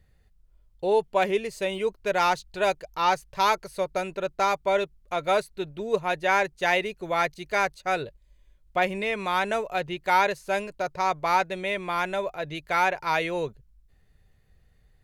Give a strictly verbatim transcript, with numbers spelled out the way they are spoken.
ओ पहिल संयुक्त राष्ट्रक आस्थाक स्वतन्त्रता पर अगस्त दू हजार चारिक वाचिका छल, पहिने मानव अधिकार सङ्घ तथा बादमे मानव अधिकार आयोग।